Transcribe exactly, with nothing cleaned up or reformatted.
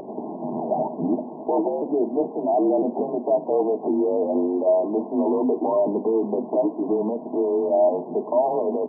Well, Major, listen, I'm going to turn it back over to you and uh, listen a little bit more on the bird, but thank you very much for uh, the call.